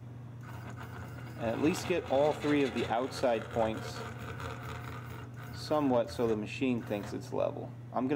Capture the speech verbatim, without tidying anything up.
and at least get all three of the outside points somewhat so the machine thinks it's level. I'm going